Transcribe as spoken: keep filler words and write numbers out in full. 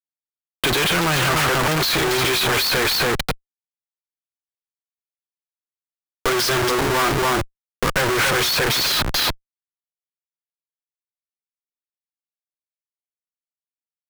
To determine how frequency waves are set, for example, one, one for every five seconds.